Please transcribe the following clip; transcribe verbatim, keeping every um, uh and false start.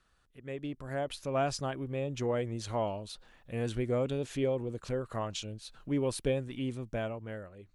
It may be perhaps the last night we may enjoy in these halls, and as we go to the field with a clear conscience, we will spend the eve of battle merrily.